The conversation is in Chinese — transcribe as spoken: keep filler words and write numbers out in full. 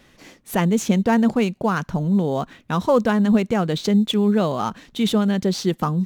伞的前端呢会挂铜锣，然后后端呢会吊着生猪肉啊，据说呢这是防